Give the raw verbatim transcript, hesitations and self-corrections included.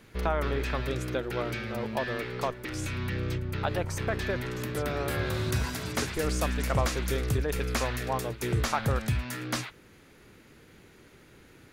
Entirely convinced there were no other copies. I'd expected uh, to hear something about it being deleted from one of the hackers